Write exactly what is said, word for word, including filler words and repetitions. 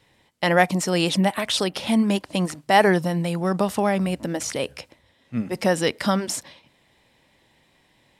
and a reconciliation that actually can make things better than they were before I made the mistake. Hmm. Because it comes,